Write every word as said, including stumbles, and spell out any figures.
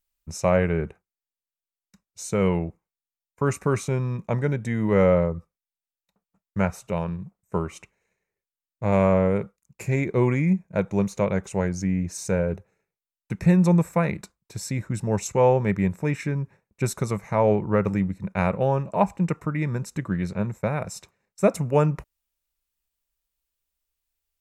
Decided. So, first person, I'm going to do uh, Mastodon first. Uh, Coyote at blimps dot x y z said, depends on the fight to see who's more swell, maybe inflation, just because of how readily we can add on, often to pretty immense degrees and fast. So that's one